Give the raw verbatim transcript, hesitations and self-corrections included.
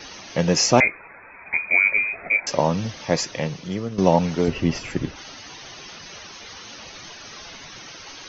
and the site it's on has an even longer history.